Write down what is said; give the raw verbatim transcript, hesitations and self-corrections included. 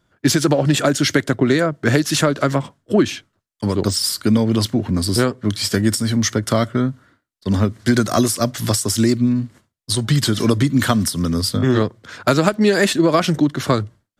Ist jetzt aber auch nicht allzu spektakulär, behält sich halt einfach ruhig. Aber so. Das ist genau wie das Buch. Und das ist ja. wirklich, da geht es nicht um Spektakel, sondern halt bildet alles ab, was das Leben so bietet oder bieten kann zumindest. Ja. Ja. Also hat mir echt überraschend gut gefallen.